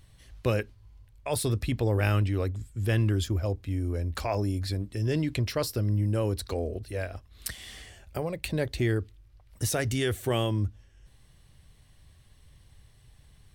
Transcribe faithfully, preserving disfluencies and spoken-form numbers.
but also the people around you, like vendors who help you and colleagues, and, and then you can trust them and you know it's gold. Yeah. I want to connect here this idea from